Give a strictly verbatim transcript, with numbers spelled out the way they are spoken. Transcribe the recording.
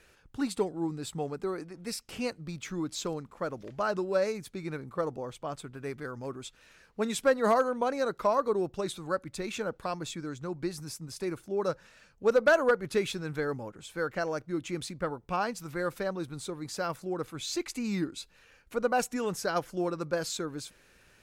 Please don't ruin this moment. There, this can't be true. It's so incredible. By the way, speaking of incredible, our sponsor today, Vera Motors. When you spend your hard-earned money on a car, go to a place with reputation. I promise you there's no business in the state of Florida with a better reputation than Vera Motors. Vera Cadillac, Buick, G M C, Pembroke Pines. The Vera family has been serving South Florida for sixty years. For the best deal in South Florida, the best service,